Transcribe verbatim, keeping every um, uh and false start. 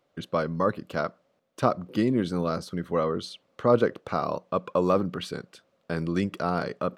by market cap. Top gainers in the last twenty-four hours, Project Pal up eleven percent and Link Eye up